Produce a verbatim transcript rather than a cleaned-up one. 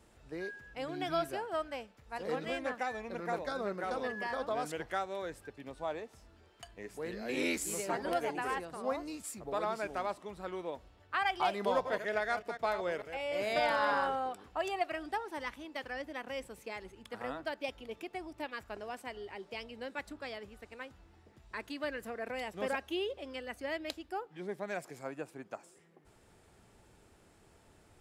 de ¿En un negocio? Vida. ¿Dónde? ¿Balconena? En un mercado, en un mercado. En el mercado, en el mercado, en el mercado Tabasco. En el mercado, este, Pino Suárez. Este, buenísimo. Saludos de Tabasco. Buenísimo. A toda la banda de Tabasco, un saludo. Ahora, ánimo. Puro Pejelagarto Power. Eso. Oye, le preguntamos a la gente a través de las redes sociales y te Ajá. pregunto a ti, Aquiles, ¿qué te gusta más cuando vas al, al tianguis? No en Pachuca, ya dijiste que no hay. Aquí, bueno, el sobre ruedas. No, pero o sea, aquí, en la Ciudad de México... Yo soy fan de las quesadillas fritas.